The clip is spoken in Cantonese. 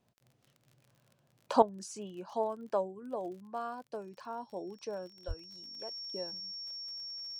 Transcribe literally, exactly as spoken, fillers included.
同時看到老媽對她好像女兒一樣